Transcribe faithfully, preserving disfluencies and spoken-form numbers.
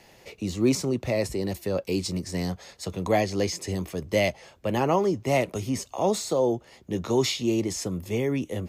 He's recently passed the N F L agent exam, so congratulations to him for that. But not only that, but he's also negotiated some very